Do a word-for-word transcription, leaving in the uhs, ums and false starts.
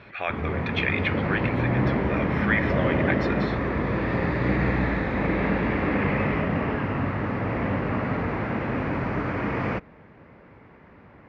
Hot glue interchange was reconfigured to allow free-flowing access.